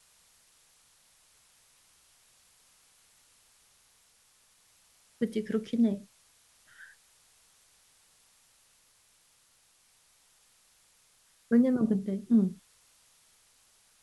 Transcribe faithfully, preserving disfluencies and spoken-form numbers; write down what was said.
그치, 그렇긴 해. 왜냐면 근데, 응.